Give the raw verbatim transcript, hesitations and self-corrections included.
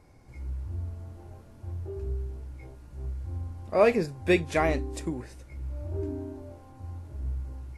I like his big giant tooth.